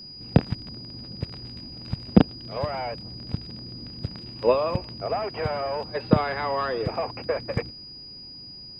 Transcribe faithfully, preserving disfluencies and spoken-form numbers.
All right. Hello? Hello, Joe. Hi, Si. How are you? Okay.